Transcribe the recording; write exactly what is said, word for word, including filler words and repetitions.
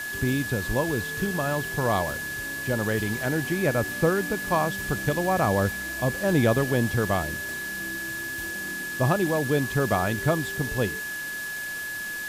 speeds as low as two miles per hour, generating energy at a third the cost per kilowatt hour of any other wind turbine. The Honeywell wind turbine comes complete